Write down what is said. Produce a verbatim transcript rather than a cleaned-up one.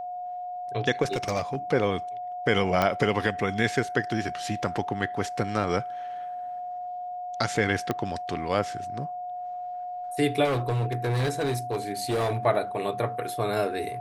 Ya cuesta Ok. trabajo, pero, pero va, pero por ejemplo, en ese aspecto dice, pues sí, tampoco me cuesta nada hacer esto como tú lo haces, ¿no? Sí, claro, como que tener esa disposición para con la otra persona de